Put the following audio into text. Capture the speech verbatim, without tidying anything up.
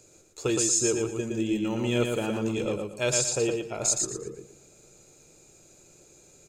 places it within the Eunomia family of S-type asteroid.